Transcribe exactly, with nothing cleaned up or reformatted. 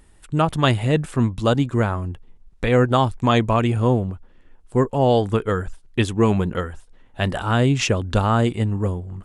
not my head from bloody ground, bear not my body home, for all the earth is Roman earth, and I shall die in Rome.